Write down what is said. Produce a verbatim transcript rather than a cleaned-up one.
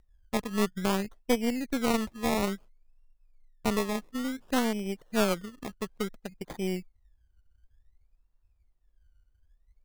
At midnight the wind began to rise, and a rustling sound was heard at the foot of the quay.